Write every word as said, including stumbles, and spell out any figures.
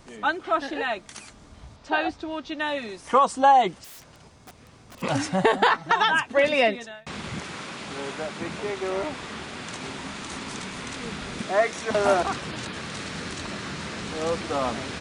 Uncross your legs. Toes towards your nose. Cross legs. That's brilliant. There's that big giggle. Excellent. Well done.